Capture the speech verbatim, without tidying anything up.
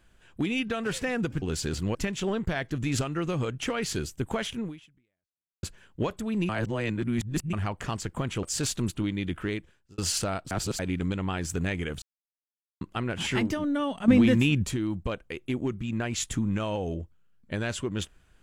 We need to understand the potential and what potential impact of these under-the-hood choices. The question we should be asking is, what do we need and how consequential systems do we need to create as a society to minimize the negatives? I'm not sure. I don't know. I mean, we need to, but it would be nice to know, and that's what Mister